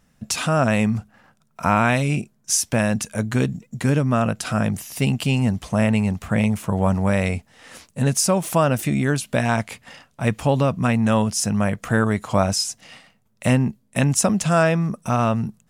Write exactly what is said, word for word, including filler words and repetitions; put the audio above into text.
time, I spent a good good amount of time thinking and planning and praying for One Way. And it's so fun. A few years back, I pulled up my notes and my prayer requests, and and sometime um,